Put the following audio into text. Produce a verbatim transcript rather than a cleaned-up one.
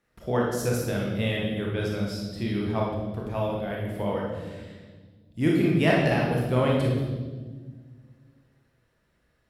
support system in your business to help propel and guide you forward. You can get that with going to